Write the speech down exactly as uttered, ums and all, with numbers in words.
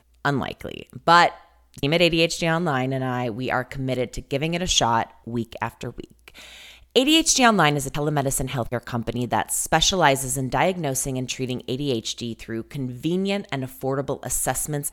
unlikely. But the team at A D H D Online and I, we are committed to giving it a shot week after week. A D H D Online is a telemedicine healthcare company that specializes in diagnosing and treating A D H D through convenient and affordable assessments